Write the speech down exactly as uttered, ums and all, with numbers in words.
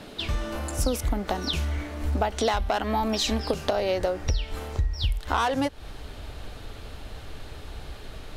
చూసుకుంటాను. బట్టల వ్యాపారమో మిషన్ కుట్టో ఏదో ఒకటి. వాళ్ళ మీద